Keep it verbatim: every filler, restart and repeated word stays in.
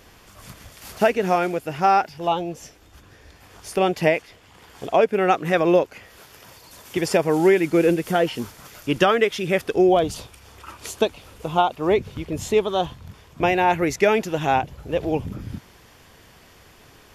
Take it home with the heart, lungs still intact, and open it up and have a look. Give yourself a really good indication. You don't actually have to always stick the heart direct. You can sever the main arteries going to the heart, and that will